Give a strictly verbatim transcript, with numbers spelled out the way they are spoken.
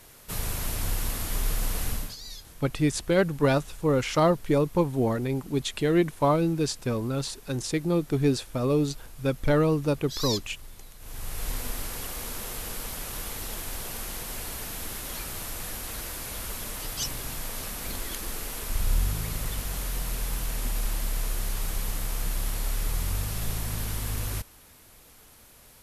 But he spared breath for a sharp yelp of warning which carried far in the stillness and signaled to his fellows the peril that approached.